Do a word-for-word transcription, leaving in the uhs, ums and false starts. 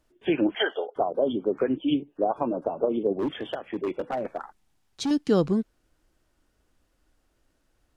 这种制度找到一个根基，然后呢找到一个维持下去的一个办法。中教文